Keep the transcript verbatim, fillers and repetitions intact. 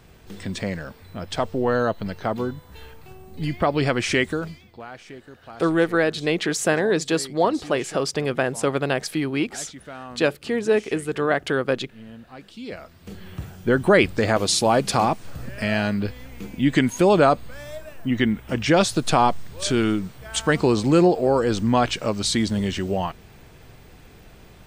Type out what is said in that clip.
container. Uh, Tupperware up in the cupboard. You probably have a shaker, glass shaker, plastic. The River Edge Nature Center is just one place hosting events over the next few weeks. Jeff Kierzik is the director of education. IKEA. They're great. They have a slide top, and you can fill it up. You can adjust the top to sprinkle as little or as much of the seasoning as you want.